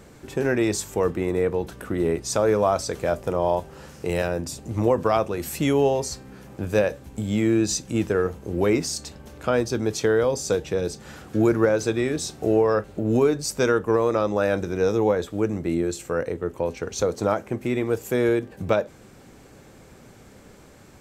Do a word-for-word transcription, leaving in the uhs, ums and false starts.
Opportunities for being able to create cellulosic ethanol and more broadly fuels that use either waste kinds of materials such as wood residues or woods that are grown on land that otherwise wouldn't be used for agriculture. So it's not competing with food, but